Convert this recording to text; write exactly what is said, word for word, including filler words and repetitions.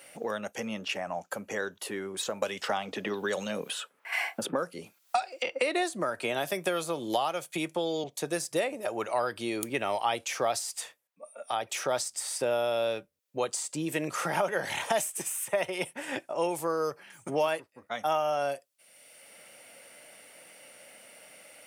or an opinion channel compared to somebody trying to do real news? It's murky. Uh, it is murky, and I think there's a lot of people to this day that would argue, you know, I trust, I trust uh, what Steven Crowder has to say over what, right. uh,